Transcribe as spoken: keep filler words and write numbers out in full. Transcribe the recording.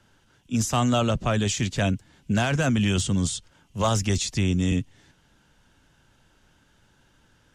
insanlarla paylaşırken nereden biliyorsunuz vazgeçtiğini,